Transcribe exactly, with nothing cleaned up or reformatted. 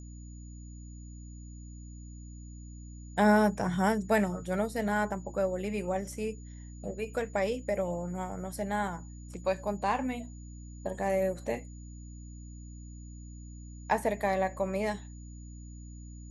Ah, ajá. Bueno, yo no sé nada tampoco de Bolivia. Igual sí ubico el país, pero no, no sé nada. Si puedes contarme acerca de usted, acerca de la comida.